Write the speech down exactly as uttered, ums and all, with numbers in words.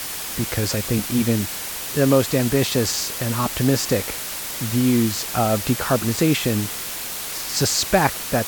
because I think even the most ambitious and optimistic views of decarbonization suspect that